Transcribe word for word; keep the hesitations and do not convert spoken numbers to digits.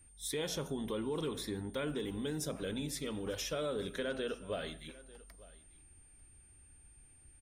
Se halla junto al borde occidental de la inmensa planicie amurallada del cráter Bailly.